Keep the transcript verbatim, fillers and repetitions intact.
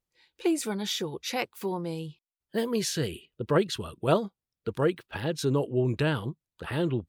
Please run a short check for me. Let me see. The brakes work well. The brake pads are not worn down. The handlebars